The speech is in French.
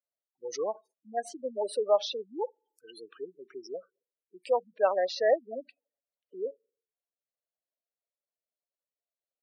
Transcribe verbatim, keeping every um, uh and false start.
Bonjour. Merci de me recevoir chez vous. Je vous en prie, avec plaisir. Au cœur du Père Lachaise, donc, et